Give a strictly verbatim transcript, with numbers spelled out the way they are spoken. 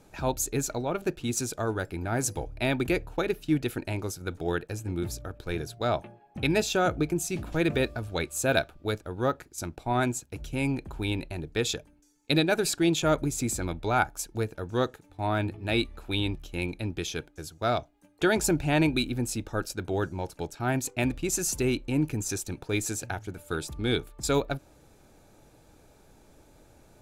helps is a lot of the pieces are recognizable, and we get quite a few different angles of the board as the moves are played as well. In this shot, we can see quite a bit of white setup, with a rook, some pawns, a king, queen, and a bishop. In another screenshot, we see some of black's, with a rook, pawn, knight, queen, king, and bishop as well. During some panning, we even see parts of the board multiple times, and the pieces stay in consistent places after the first move. So a